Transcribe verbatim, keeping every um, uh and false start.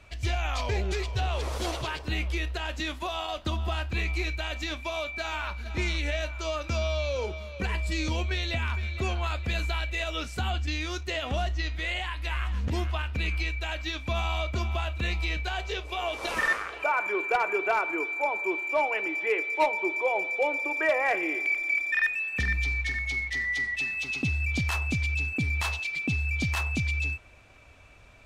O Patrick tá de volta, o Patrick tá de volta e retornou pra te humilhar com a Pesadelo Sound e o terror de B H. O Patrick tá de volta, o Patrick tá de volta. w w w ponto som m g ponto com ponto b r